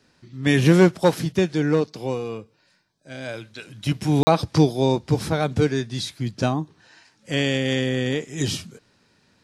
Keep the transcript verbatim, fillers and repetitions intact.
Mais je veux profiter de l'autre, euh, du pouvoir pour, pour faire un peu les discutants. Et, et je,